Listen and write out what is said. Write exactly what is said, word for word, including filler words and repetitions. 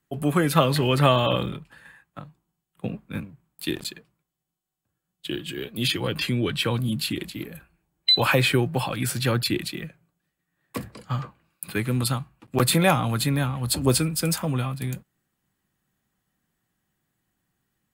我不会唱说唱啊，公嗯姐姐姐姐，你喜欢听我教你姐姐？我害羞不好意思叫姐姐啊，所以跟不上。我尽量啊，我尽量，我我真真唱不了这个。